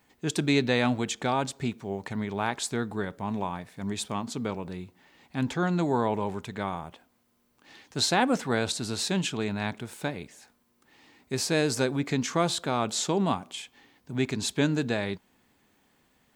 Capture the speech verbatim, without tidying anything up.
is to be a day on which God's people can relax their grip on life and responsibility and turn the world over to God. The Sabbath rest is essentially an act of faith. It says that we can trust God so much that we can spend the day